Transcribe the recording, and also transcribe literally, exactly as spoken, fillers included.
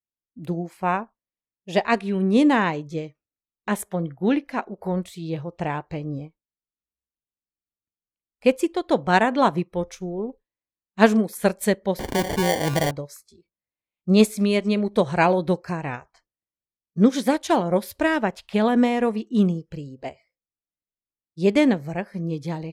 Dúfa, že ak ju nenájde, aspoň guľka ukončí jeho trápenie. Keď si toto Baradla vypočul, až mu srdce poskopilo od radosti. Nesmierne mu to hralo do karát. Nuž začal rozprávať Kelemérovi iný príbeh. Jeden vrch neďaleko